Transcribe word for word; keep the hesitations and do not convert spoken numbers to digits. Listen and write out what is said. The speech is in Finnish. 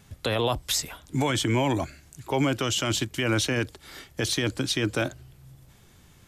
lapsia? Voisimme olla. Kometoissa on sitten vielä se, että, että sieltä, sieltä